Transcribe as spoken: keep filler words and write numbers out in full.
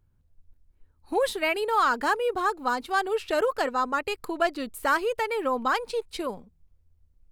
હું શ્રેણીનો આગામી ભાગ વાંચવાનું શરૂ કરવા માટે ખૂબ જ ઉત્સાહિત અને રોમાંચિત છું!